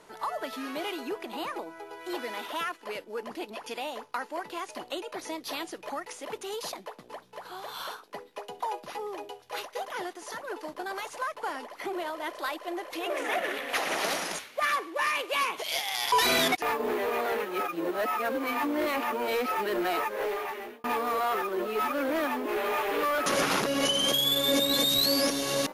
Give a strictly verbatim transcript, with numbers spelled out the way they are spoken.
All the humidity you can handle. Even a half-wit wouldn't picnic today. Our forecast an eighty percent chance of precipitation. Oh, poo. I think I let the sunroof open on my slug bug. Well, that's life in the pig city. Stop working!